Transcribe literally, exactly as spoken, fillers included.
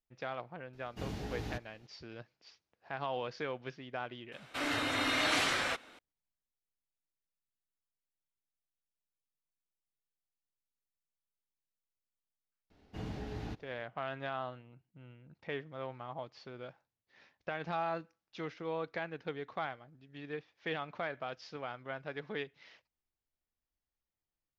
加了花生酱都不会太难吃，还好我室友不是意大利人。对，花生酱，嗯，配什么都蛮好吃的，但是它就说干的特别快嘛，你必须得非常快的把它吃完，不然它就会